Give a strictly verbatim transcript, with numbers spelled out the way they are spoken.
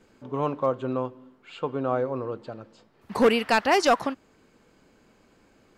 গ্রহণ করার জন্য সবিনয় অনুরোধ জানাচ্ছি। ঘড়ির কাঁটায় যখন